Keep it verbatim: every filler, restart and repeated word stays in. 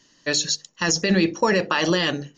has been reported by Len.